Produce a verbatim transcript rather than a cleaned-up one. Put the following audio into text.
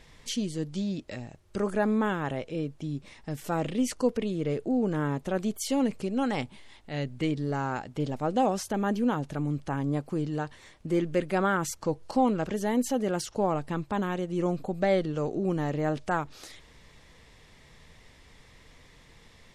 deciso di eh, programmare e di eh, far riscoprire una tradizione che non è eh, della, della Val d'Aosta, ma di un'altra montagna, quella del Bergamasco, con la presenza della scuola campanaria di Roncobello, una realtà